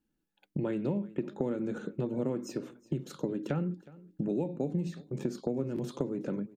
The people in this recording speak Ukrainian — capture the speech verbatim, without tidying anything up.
Майно підкорених новгородців і псковитян було повністю конфісковане московитами.